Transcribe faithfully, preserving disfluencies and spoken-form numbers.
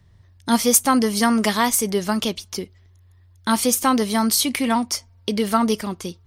Un festin de viande grasse et de vin capiteux. Un festin de viande succulente et de vin décanté.